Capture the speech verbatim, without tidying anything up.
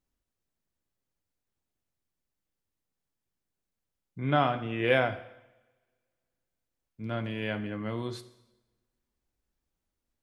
No, ni idea. No, ni idea. A mí no me gusta.